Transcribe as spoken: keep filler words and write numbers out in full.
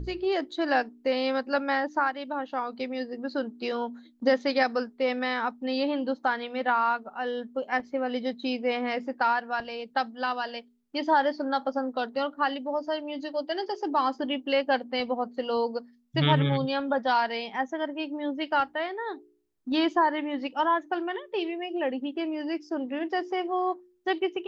Music ही अच्छे लगते हैं। मतलब मैं सारी भाषाओं के म्यूजिक भी सुनती हूँ। जैसे क्या बोलते हैं, मैं अपने ये हिंदुस्तानी में राग अल्प ऐसे वाली जो चीजें हैं, सितार वाले तबला वाले, ये सारे सुनना पसंद करते हैं। और खाली बहुत सारे म्यूजिक होते हैं ना, जैसे बांसुरी प्ले करते हैं बहुत से लोग, सिर्फ हम्म हम्म। हारमोनियम बजा रहे हैं, ऐसा करके एक म्यूजिक आता है ना। ये सारे म्यूजिक। और आजकल मैं ना टीवी में एक लड़की के म्यूजिक सुन रही हूँ, जैसे वो जब किसी